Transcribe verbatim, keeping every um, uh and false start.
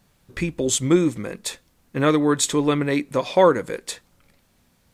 people's movement. In other words, to eliminate the heart of it.